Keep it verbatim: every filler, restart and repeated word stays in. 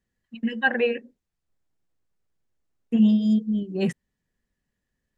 Tiene barriga. Sí,